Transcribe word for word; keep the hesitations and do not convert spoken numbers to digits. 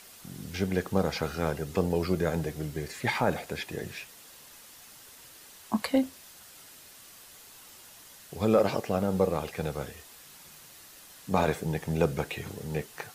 بجيب لك مرة شغالة تضل موجودة عندك بالبيت في حال احتجتي أي شيء. أوكي. وهلأ رح أطلع أنام برا على الكنباية. بعرف إنك ملبكة وإنك